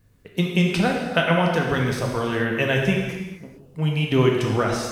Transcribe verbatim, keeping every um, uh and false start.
And, and can I, I wanted to bring this up earlier, and I think we need to address